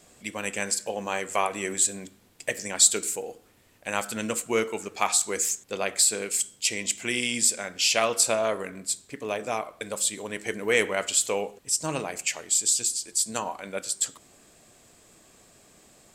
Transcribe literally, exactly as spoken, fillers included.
he went against all my values and everything I stood for. And I've done enough work over the past with the likes of Change Please and Shelter and people like that, and obviously Only a Pavement Away, where I've just thought, it's not a life choice. It's just, it's not. And I just took